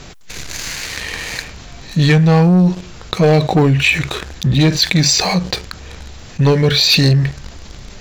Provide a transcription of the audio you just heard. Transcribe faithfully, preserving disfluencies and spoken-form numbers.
Янаул Колокольчик, детский сад номер семь.